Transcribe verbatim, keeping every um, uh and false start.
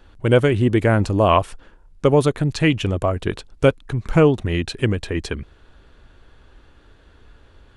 Whenever he began to laugh, there was a contagion about it that compelled me to imitate him.